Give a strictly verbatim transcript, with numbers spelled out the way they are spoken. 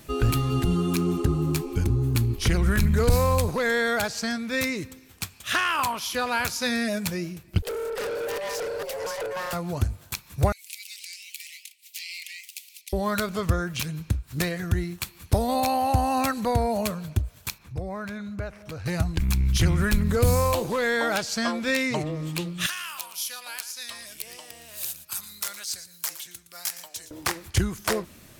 Children, go where I send thee. How shall I send thee? I one, one, born of the Virgin Mary, born, born, born in Bethlehem. Children, go where I send thee. How shall I send thee? I'm gonna send thee two by two, two for